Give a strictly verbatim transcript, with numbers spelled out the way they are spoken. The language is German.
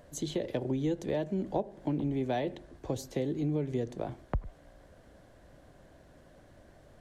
sicher eruiert werden, ob und inwieweit Postel involviert war.